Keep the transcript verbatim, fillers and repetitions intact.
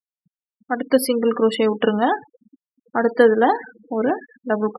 அடுத்த single crochet விட்டுருங்க. அடுத்ததுல ஒரு டபுள்